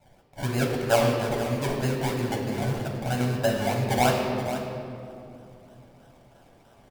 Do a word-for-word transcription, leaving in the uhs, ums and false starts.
Zunächst werden Produktiventwicklung in der Finanzabteilung bei Moin bereit.